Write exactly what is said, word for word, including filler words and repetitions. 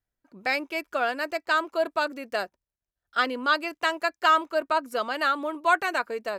बँकेंत कळना तें काम करपाक दितात, आनी मागीर तांकां काम करपाक जमना म्हूण बोटां दाखयतात.